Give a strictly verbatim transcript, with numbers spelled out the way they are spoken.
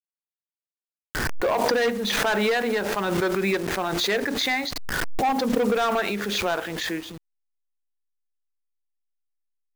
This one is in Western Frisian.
De optredens variëren van het begeleiden van een circuitdienst tot een programma in verzorgingshuizen.